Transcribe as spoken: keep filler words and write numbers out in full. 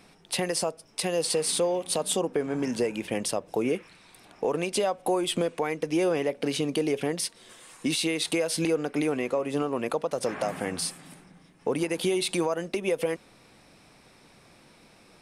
छः सात छः छः सौ सात सौ रुपये में मिल जाएगी फ्रेंड्स आपको ये। और नीचे आपको इसमें पॉइंट दिए हुए हैं इलेक्ट्रीशियन के लिए फ्रेंड्स, इससे इसके असली और नकली होने का, ओरिजिनल होने का पता चलता है फ्रेंड्स। और ये देखिए इसकी वारंटी भी है फ्रेंड।